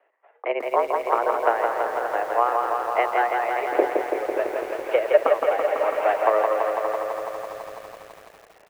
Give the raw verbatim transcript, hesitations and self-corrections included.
And it's on the side, and I get the